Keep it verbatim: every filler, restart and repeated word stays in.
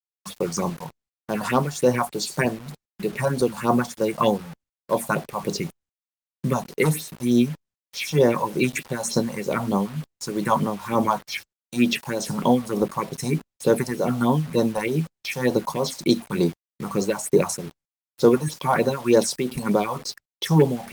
for example, and how much they have to spend depends on how much they own of that property. But if the share of each person is unknown, so we don't know how much each person owns of the property, so if it is unknown, then they share the cost equally, because that's the asl. So with this qaida, we are speaking about two or more